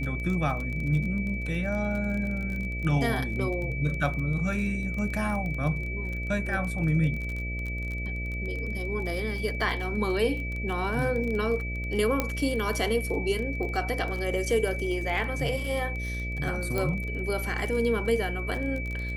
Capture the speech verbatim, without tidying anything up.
đầu tư vào những cái uh, đồ à, để đồ luyện tập nó hơi hơi cao phải không? Hơi cao so với mình. Mình cũng thấy môn đấy là hiện tại nó mới ấy. Nó ừ. nó nếu mà khi nó trở nên phổ biến, phổ cập tất cả mọi người đều chơi được thì giá nó sẽ uh, vừa vừa phải thôi, nhưng mà bây giờ nó vẫn